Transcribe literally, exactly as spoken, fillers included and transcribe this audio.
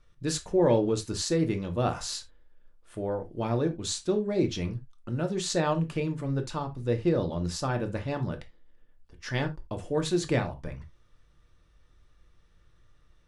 This quarrel was the saving of us, for while it was still raging, another sound came from the top of the hill on the side of the hamlet, the tramp of horses galloping.